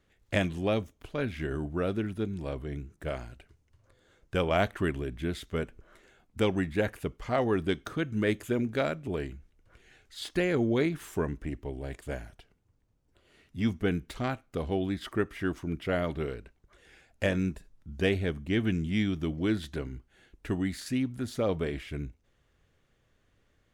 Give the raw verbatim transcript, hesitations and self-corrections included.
and love pleasure rather than loving God. They'll act religious, but they'll reject the power that could make them godly. Stay away from people like that. You've been taught the Holy Scripture from childhood, and they have given you the wisdom to receive the salvation